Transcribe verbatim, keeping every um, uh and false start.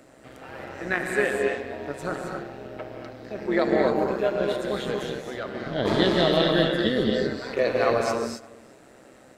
And that's it. That's us. We got more. We got more. We got more. Yeah, you guys got a lot of great cues. Okay, now let's